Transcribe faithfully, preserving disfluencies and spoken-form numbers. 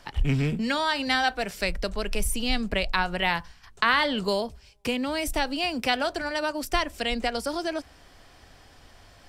Uh-huh. No hay nada perfecto porque siempre habrá algo que no está bien, que al otro no le va a gustar frente a los ojos de los...